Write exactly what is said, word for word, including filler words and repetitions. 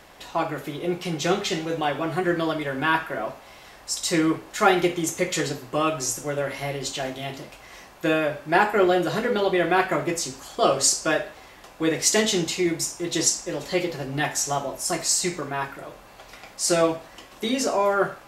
photography in conjunction with my one hundred millimeter macro to try and get these pictures of bugs where their head is gigantic. The macro lens, one hundred millimeter macro, gets you close, but with extension tubes, it just, it'll take it to the next level. It's like super macro. So these are